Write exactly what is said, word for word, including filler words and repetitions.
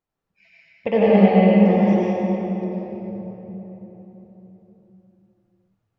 Pero de manera importante.